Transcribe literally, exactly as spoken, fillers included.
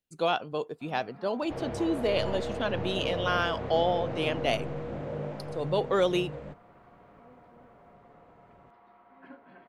Go out and vote if you haven't. Don't wait till Tuesday unless you're trying to be in line all damn day. So vote early.